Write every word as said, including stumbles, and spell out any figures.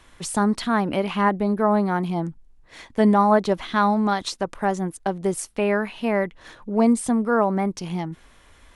For some time it had been growing on him. The knowledge of how much the presence of this fair-haired, winsome girl meant to him.